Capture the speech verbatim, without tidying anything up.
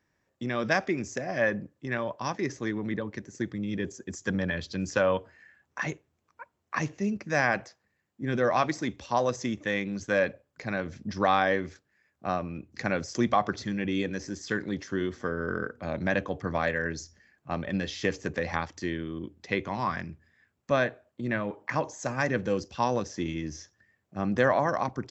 You know, that being said, you know, obviously when we don't get the sleep we need, it's it's diminished. And so I I think that, you know, there are obviously policy things that kind of drive um, kind of sleep opportunity. And this is certainly true for uh, medical providers um, and the shifts that they have to take on. But, you know, outside of those policies, um, there are opportunities